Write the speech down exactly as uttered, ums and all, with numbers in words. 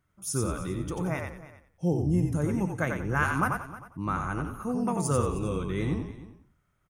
Sửa đến chỗ hẹn, Hổ nhìn thấy một cảnh lạ mắt mà hắn không bao giờ ngờ đến.